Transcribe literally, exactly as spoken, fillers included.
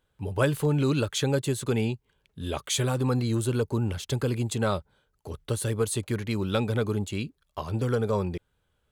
Mobile ఫోన్లు లక్ష్యంగా చేసుకుని లక్షలాది మంది యూజర్లకు నష్టం కలిగించిన కొత్త సైబర్ సెక్యూరిటీ ఉల్లంఘన గురించి ఆందోళనగా ఉంది.